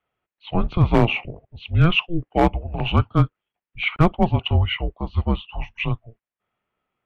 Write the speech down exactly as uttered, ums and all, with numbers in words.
Słońce zaszło, zmierzch padł na rzekę i światła zaczęły się ukazywać wzdłuż brzegu.